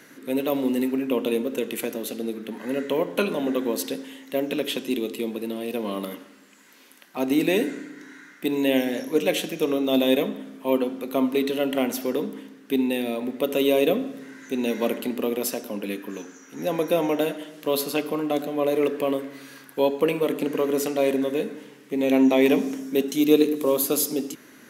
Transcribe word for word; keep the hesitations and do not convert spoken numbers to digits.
എന്നിട്ട് ആ മൂന്നിനും കൂടി ടോട്ടൽ ചെയ്യുമ്പോൾ തേർട്ടി ഫൈവ് തൗസൻഡ് എന്ന് കിട്ടും. അങ്ങനെ ടോട്ടൽ നമ്മുടെ കോസ്റ്റ് രണ്ട് ലക്ഷത്തി ഇരുപത്തി ഒമ്പതിനായിരമാണ്. അതിൽ പിന്നെ ഒരു ലക്ഷത്തി തൊണ്ണൂറ്റി നാലായിരം കംപ്ലീറ്റഡ് ആൻഡ് ട്രാൻസ്ഫേർഡും പിന്നെ മുപ്പത്തയ്യായിരം പിന്നെ വർക്ക് ഇൻ പ്രോഗ്രസ് അക്കൗണ്ടിലേക്കുള്ളൂ. ഇനി നമുക്ക് നമ്മുടെ പ്രോസസ് അക്കൗണ്ട് ഉണ്ടാക്കാൻ വളരെ എളുപ്പമാണ്. ഓപ്പണിംഗ് വർക്ക് ഇൻ പ്രോഗ്രസ് ഉണ്ടായിരുന്നത് പിന്നെ രണ്ടായിരം, മെറ്റീരിയൽ പ്രോസസ് മെറ്റീ